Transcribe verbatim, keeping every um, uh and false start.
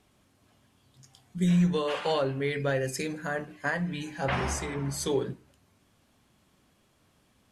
We were all made by the same hand and we have the same soul.